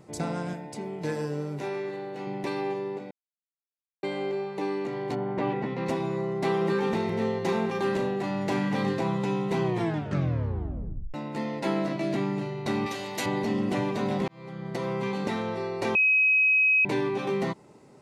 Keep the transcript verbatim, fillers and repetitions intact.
time to live.